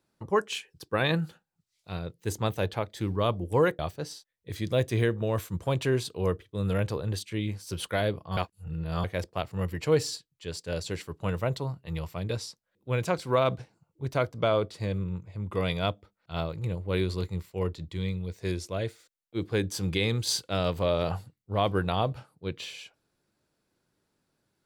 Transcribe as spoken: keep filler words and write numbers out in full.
Porch. It's Brian. Uh, this month I talked to Rob Warwick office. If you'd like to hear more from Pointers or people in the rental industry, subscribe on a podcast platform of your choice. Just uh, search for Point of Rental and you'll find us. When I talked to Rob, we talked about him him growing up, uh, you know, what he was looking forward to doing with his life. We played some games of uh, Rob or Knob, which